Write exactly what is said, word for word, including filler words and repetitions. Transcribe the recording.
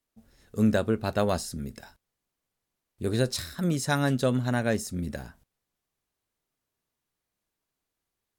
응답을 받아왔습니다. 여기서 참 이상한 점 하나가 있습니다.